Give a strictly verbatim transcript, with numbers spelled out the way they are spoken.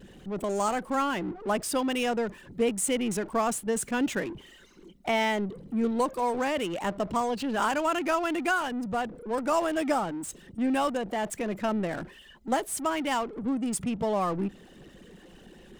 with a lot of crime, like so many other big cities across this country. And you look already at the politicians. I don't want to go into guns, but we're going to guns. You know that that's going to come there. Let's find out who these people are. We